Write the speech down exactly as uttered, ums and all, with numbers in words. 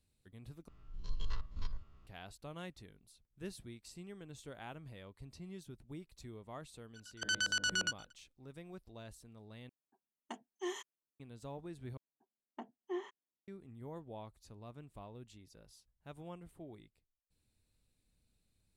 into the cast on iTunes. This week, Senior Minister Adam Hale continues with week two of our sermon series, Too Much, Living with Less in the Land. And as always, we hope you in your walk to love and follow Jesus. Have a wonderful week.